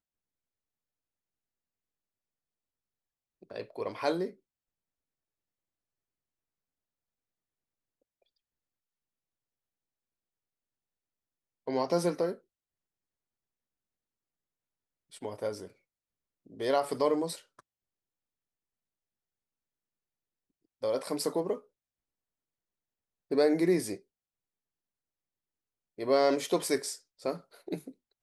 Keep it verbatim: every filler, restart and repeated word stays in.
لعيب كورة محلي. ومعتزل طيب؟ مش معتزل. بيلعب في الدوري المصري. دوريات خمسة كبرى. يبقى انجليزي. يبقى مش توب ستة صح؟